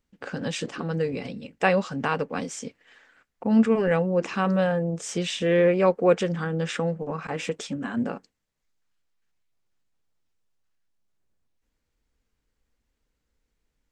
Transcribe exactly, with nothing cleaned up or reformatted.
可能是他们的原因，但有很大的关系。公众人物他们其实要过正常人的生活还是挺难的。